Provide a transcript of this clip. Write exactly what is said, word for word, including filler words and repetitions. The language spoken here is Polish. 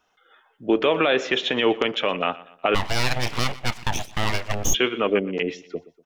Budowla jest jeszcze nieukończona, ale w nowym miejscu.